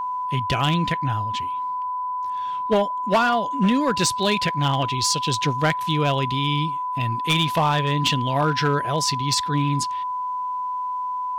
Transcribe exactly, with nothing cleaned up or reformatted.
A dying technology. Well, while newer display technologies such as DirectView L E D and eighty-five inch and larger L C D screens